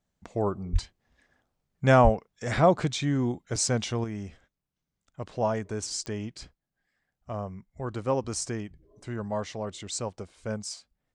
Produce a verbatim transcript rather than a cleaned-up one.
important. Now, how could you essentially apply this state um, or develop this state through your martial arts, your self-defense